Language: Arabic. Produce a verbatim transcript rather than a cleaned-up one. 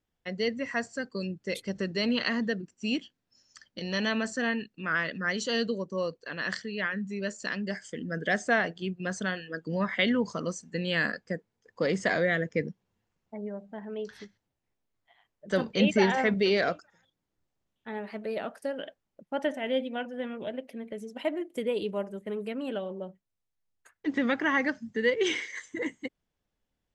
اعدادي حاسه كنت كانت الدنيا اهدى بكتير. ان انا مثلا مع... معليش اي ضغوطات، انا اخري عندي بس انجح في المدرسه، اجيب مثلا مجموع حلو وخلاص، الدنيا كانت كويسه قوي على كده. ايوه فهميكي. طب طب ايه انتي بقى؟ بتحبي ايه اكتر؟ انا بحب ايه اكتر؟ فترة اعدادي برضو زي ما بقولك كانت لذيذة، بحب ابتدائي برضو كانت جميلة والله. انتي فاكره حاجه في ابتدائي؟